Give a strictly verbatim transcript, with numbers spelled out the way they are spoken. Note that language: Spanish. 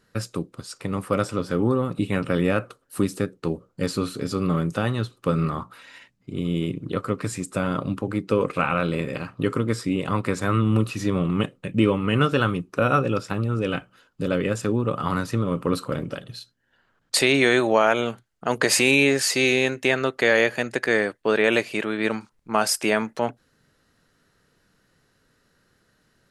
Eres tú, pues que no fueras a lo seguro y que en realidad fuiste tú. Esos, esos noventa años, pues no. Y yo creo que sí está un poquito rara la idea. Yo creo que sí, aunque sean muchísimo, me- digo, menos de la mitad de los años de la, de la vida seguro, aún así me voy por los cuarenta años. Sí, yo igual, aunque sí, sí entiendo que haya gente que podría elegir vivir más tiempo.